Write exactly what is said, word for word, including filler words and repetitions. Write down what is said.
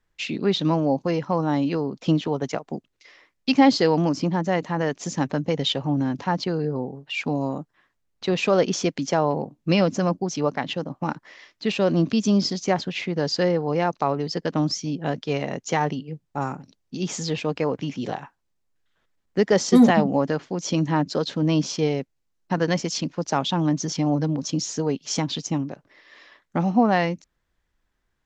去，为什么我会后来又停住我的脚步？一开始我母亲她在她的资产分配的时候呢，她就有说，就说了一些比较没有这么顾及我感受的话，就说你毕竟是嫁出去的，所以我要保留这个东西，呃，给家里啊，意思是说给我弟弟了。这个是在嗯我的父亲他做出那些他的那些情妇找上门之前，我的母亲思维一向是这样的。然后后来